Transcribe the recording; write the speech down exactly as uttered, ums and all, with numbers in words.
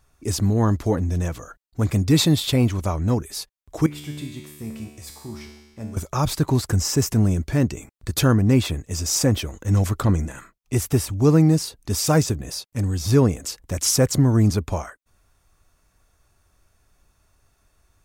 is more important than ever. When conditions change without notice, quick strategic thinking is crucial. And with obstacles consistently impending, determination is essential in overcoming them. It's this willingness, decisiveness, and resilience that sets Marines apart.